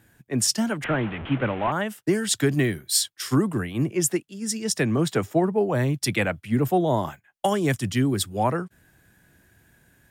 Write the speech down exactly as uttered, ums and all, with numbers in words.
Instead of trying to keep it alive, there's good news. TruGreen is the easiest and most affordable way to get a beautiful lawn. All you have to do is water,